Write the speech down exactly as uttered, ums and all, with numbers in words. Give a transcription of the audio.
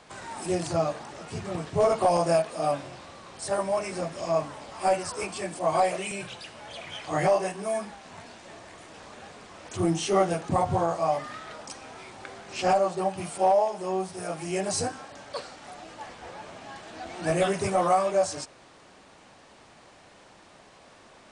is uh, keeping with protocol that um, ceremonies of, of high distinction for high elite are held at noon to ensure that proper um, shadows don't befall those of the innocent, that everything around us is